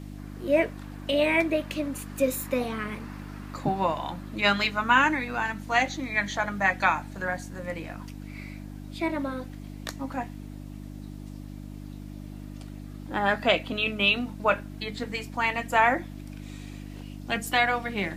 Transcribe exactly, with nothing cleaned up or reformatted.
Yep, and they can just stay on. Cool. You gonna leave them on, or you want them flashing, or you're gonna shut them back off for the rest of the video? Shut them off. Okay. Uh, okay, can you name what each of these planets are? Let's start over here.